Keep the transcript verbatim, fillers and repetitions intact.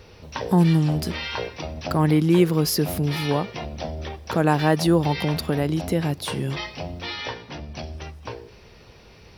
En ondes, quand les livres se font voix, quand la radio rencontre la littérature.